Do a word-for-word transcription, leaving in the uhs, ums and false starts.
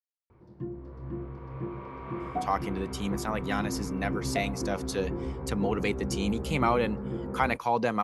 Talking to the team, it's not like Giannis is never saying stuff to to motivate the team. He came out and kind of called them